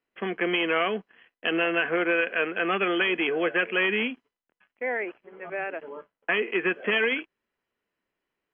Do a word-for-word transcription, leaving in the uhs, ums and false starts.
from Camino, and then I heard a, an, another lady. Who was that lady? Terry in Nevada. Hey, is it Terry?